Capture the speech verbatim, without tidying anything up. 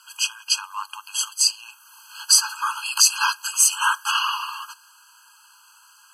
Cel ce-a luat-o de soție, sărmanul exilat, exilata.